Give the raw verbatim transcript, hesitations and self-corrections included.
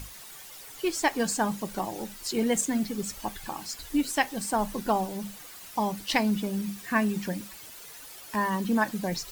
If you set yourself a goal, so you're listening to this podcast, you've set yourself a goal of changing how you drink, and you might be very